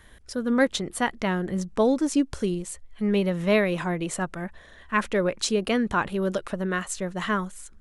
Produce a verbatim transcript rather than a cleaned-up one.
So the merchant sat down as bold as you please, and made a very hearty supper, after which he again thought he would look for the master of the house.